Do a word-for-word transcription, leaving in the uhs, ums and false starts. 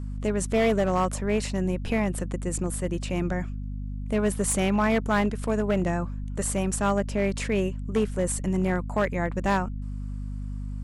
There was very little alteration in the appearance of the dismal city chamber. There was the same wire blind before the window, the same solitary tree, leafless, in the narrow courtyard without.